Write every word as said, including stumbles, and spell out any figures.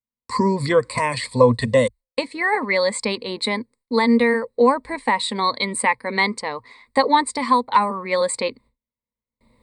Prove your cash flow today. If you're a real estate agent, lender, or professional in Sacramento that wants to help our real estate